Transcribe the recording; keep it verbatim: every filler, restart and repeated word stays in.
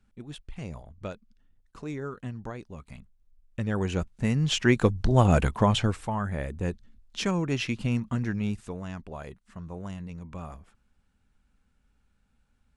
It was pale, but clear and bright-looking, and there was a thin streak of blood across her forehead that showed as she came underneath the lamplight from the landing above.